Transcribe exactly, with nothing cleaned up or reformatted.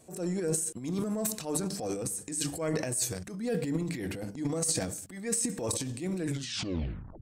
the U S, minimum of one thousand followers is required as well. To be a gaming creator, you must have previously posted game related